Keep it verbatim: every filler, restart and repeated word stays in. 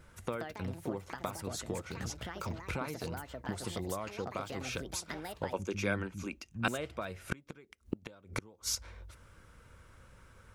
third and fourth Battle Squadrons, comprising most of the larger battleships of the German fleet, led by Friedrich der Grosse.